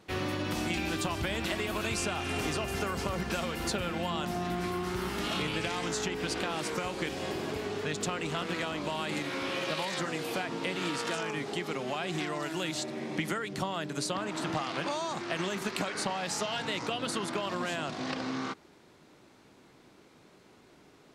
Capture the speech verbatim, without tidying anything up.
In the top end, Eddie Albanese is off the road though at turn one in the Darwin's Cheapest Cars Falcon. There's Tony Hunter going by in the Monza, and in fact Eddie is going to give it away here, or at least be very kind to the signage department oh. and leave the Coates Hire sign there. Gomesel's gone around.